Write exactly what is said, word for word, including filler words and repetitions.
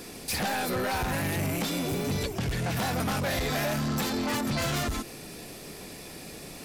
Have a ride, have my baby.